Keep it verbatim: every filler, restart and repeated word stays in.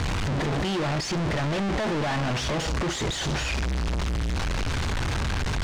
L'entropia s'incrementa durant els dos processos.